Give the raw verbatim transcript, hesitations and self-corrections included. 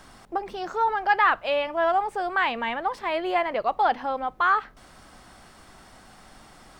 บางทีเครื่องมันก็ดับเองเธอต้องซื้อใหม่ไหมมันต้องใช้เรียนนะเดี๋ยวก็เปิดเทอมแล้วปะ